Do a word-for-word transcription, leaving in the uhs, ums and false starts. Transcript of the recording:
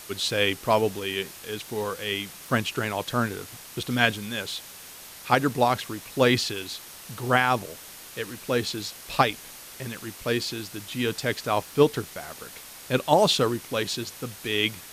would say probably is for a French drain alternative. Just imagine this. Hydroblocks replaces gravel, it replaces pipe, and it replaces the geotextile filter fabric. It also replaces the big